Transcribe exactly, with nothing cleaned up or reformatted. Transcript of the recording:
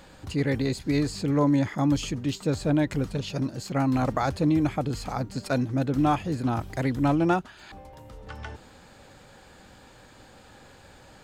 تيرادي اس بي اس لومي حامس شدشت سنة كلتشن اسران أربعتنين حد ساعات تسن مدبنا حيزنا قريبنا لنا